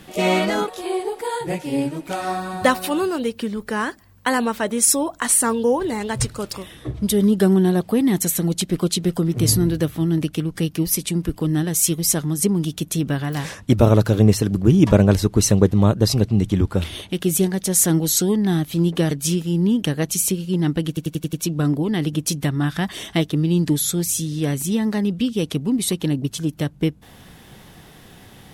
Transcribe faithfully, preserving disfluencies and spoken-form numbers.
Da fono nonde kiluka ala mafadeso asango na yanga tikotro. Njoni gango na la kwena atasango chipeko chipeko mitesondo da fono nonde kiluka ike use chumpeko na la Cyrus Armanzi mungi kiti ibarala. Ibarala karine selbugwe ibarangala soko sangwa da singa tunde kiluka. Ekizianga cha sango so na fini gardiri ni gagati siri na mbagiti titi bango na legiti damara aike milindo so si azianga ni bigi aike bumbi so ke na gbeti leta pep.